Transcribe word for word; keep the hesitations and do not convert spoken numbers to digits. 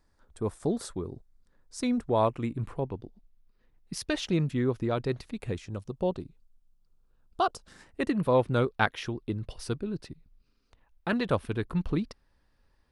to a false will seemed wildly improbable, especially in view of the identification of the body. But it involved no actual impossibility, and it offered a complete